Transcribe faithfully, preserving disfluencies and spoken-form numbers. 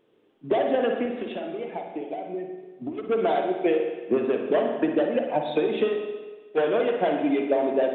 در جلسه سه‌شنبه هفته قبل بورد معروف رزرو بانک به دلیل افزایش بالای پنج و یک دهم درصد